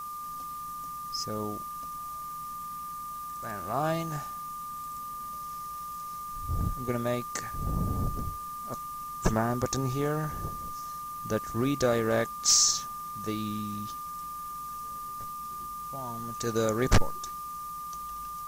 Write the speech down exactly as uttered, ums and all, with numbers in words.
So line. I'm gonna make a command button here that redirects the form to the report.